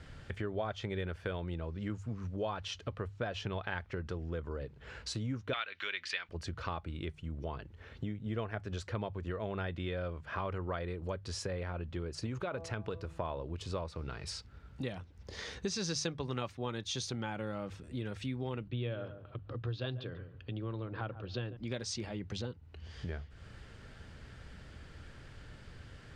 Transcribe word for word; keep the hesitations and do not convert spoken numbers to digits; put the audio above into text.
If you're watching it in a film, you know, you've watched a professional actor deliver it. So you've got a good example to copy if you want. You you don't have to just come up with your own idea of how to write it, what to say, how to do it. So you've got a template to follow, which is also nice. Yeah. This is a simple enough one. It's just a matter of, you know, if you want to be a, a, a presenter and you want to learn how to present, you got to see how you present. Yeah.